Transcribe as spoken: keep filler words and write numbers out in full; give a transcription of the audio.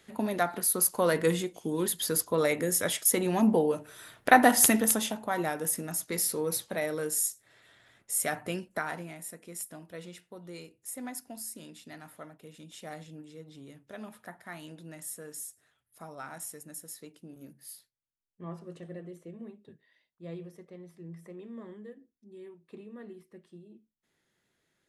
recomendar para suas colegas de curso, para seus colegas, acho que seria uma boa. Para dar sempre essa chacoalhada assim nas pessoas, para elas se atentarem a essa questão, para a gente poder ser mais consciente, né, na forma que a gente age no dia a dia, para não ficar caindo nessas falácias, nessas fake news. Nossa, eu vou te agradecer muito. E aí você tendo esse link, você me manda e eu crio uma lista aqui